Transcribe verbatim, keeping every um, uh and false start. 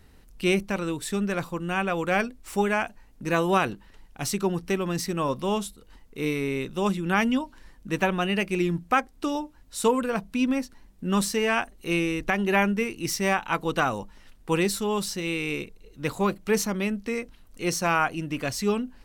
que esta reducción de la jornada laboral fuera gradual, así como usted lo mencionó, dos, eh, dos y un año, de tal manera que el impacto sobre las pymes no sea eh, tan grande y sea acotado. Por eso se dejó expresamente esa indicación